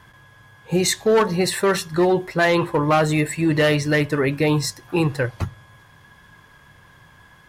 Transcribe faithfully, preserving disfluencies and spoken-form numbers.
He scored his first goal playing for Lazio a few days later against Inter.